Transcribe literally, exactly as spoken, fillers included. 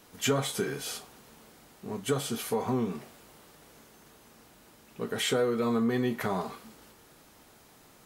Justice. Well, justice for whom? Like I showed on the mini-con.